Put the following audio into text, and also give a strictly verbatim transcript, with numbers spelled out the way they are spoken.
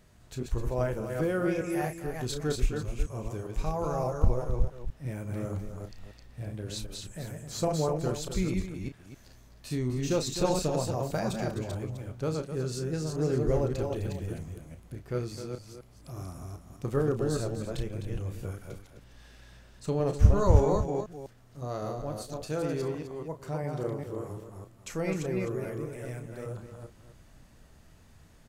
to provide a very accurate description of, of their power output and, uh, and, their, and somewhat their speed. To just tell someone how fast you're going doesn't is isn't really relative to anything, because uh, the variables haven't been taken into effect. So when a pro uh, wants to tell you what kind of uh, train they were riding and uh,